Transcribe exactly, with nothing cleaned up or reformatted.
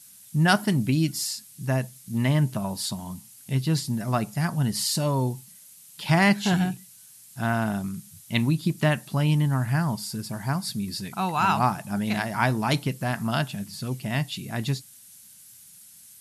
nothing beats that Nanthal song. It just, like, that one is so catchy. Uh-huh. Um, and we keep that playing in our house as our house music. Oh, wow. A lot. I mean, okay. I, I like it that much. It's so catchy. I just,